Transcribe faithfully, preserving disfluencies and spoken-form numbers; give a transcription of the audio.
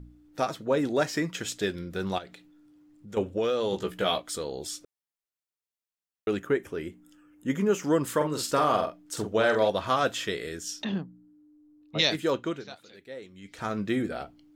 that's way less interesting than, like, the world of Dark Souls. Really quickly, you can just run from the start to where all the hard shit is. Like, yeah, if you're good exactly. enough at the game, you can do that.